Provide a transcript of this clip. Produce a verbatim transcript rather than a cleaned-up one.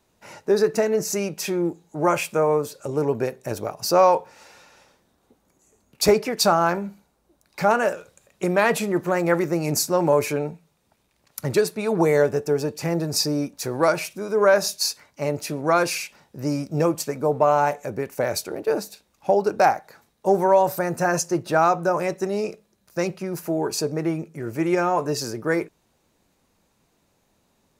there's a tendency to rush those a little bit as well. So take your time, kind of imagine you're playing everything in slow motion, and just be aware that there's a tendency to rush through the rests and to rush the notes that go by a bit faster, and just hold it back. Overall, fantastic job though, Anthony. Thank you for submitting your video. This is a great